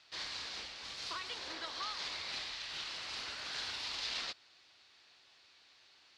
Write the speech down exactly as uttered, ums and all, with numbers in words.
Finding through the hall.